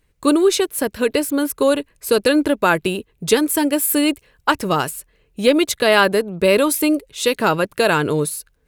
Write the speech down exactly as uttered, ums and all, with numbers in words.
کُنوُہ شیٚتھ ستہٲٹھس منٛز کوٚر سوانتنترا پارٹی جن سنگھس سۭتۍ اتھہٕ واس، ییٚمِچ قیادت بھیرو سنگھ شیخاوت کران اوس۔